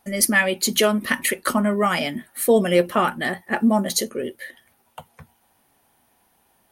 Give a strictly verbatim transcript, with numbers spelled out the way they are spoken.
and is married to John Patrick Connor Ryan, formerly a partner at Monitor Group.